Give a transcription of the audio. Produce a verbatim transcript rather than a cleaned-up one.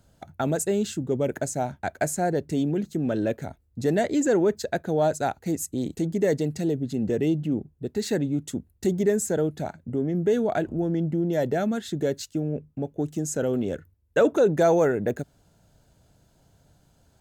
a matsayin shugabar ƙasa a ƙasa da ta yi mulkin mallaka. Jana'izar wacce aka watsa kai tsaye ta gidajen talabijin da rediyo da tashar YouTube ta gidan sarauta domin baiwa al'ummomin duniya damar shiga cikin makokin sarauniyar. Ɗaukar gawar daga